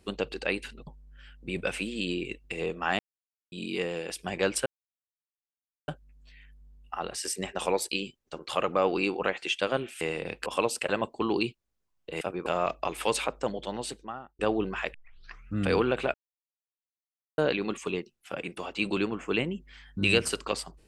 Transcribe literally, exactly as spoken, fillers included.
وانت بتتأيد في النظام بيبقى فيه آه، معاه آه، اسمها جلسة، على اساس ان احنا خلاص ايه انت متخرج بقى وايه ورايح تشتغل في خلاص كلامك كله ايه، آه، فبيبقى الفاظ حتى متناسق مع جو المحاكم. امم. فيقول لك لا اليوم الفلاني، فانتوا هتيجوا اليوم الفلاني، دي امم. جلسة قسم.